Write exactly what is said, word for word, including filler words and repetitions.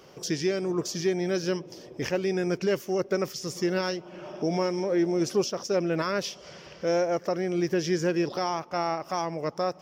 اكسجين، والاكسجين ينجم يخلينا نتلف والتنفس الصناعي وما يوصلوش اقسام الانعاش. اضطرينا لتجهيز هذه القاعه قاعه مغطاه.